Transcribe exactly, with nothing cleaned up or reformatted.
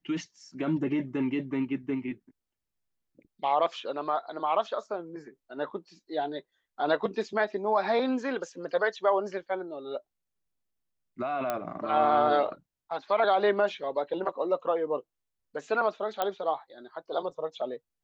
تويستس جامده جدا جدا جدا جدا. ما اعرفش، انا ما انا ما اعرفش اصلا نزل. انا كنت يعني انا كنت سمعت ان هو هينزل بس ما تابعتش بقى هو نزل فعلا ولا لا. لا لا لا انا ف- هتفرج عليه ماشي، وابقى اكلمك اقول لك رايي برضه، بس انا ما اتفرجتش عليه بصراحه يعني، حتى الان ما اتفرجتش عليه.